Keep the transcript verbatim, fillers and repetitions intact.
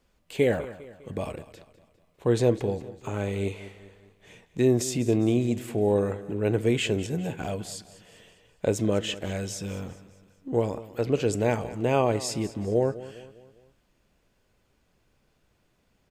care about it. For example, I didn't see the need for the renovations in the house as much as, uh, well, as much as now. Now I see it more.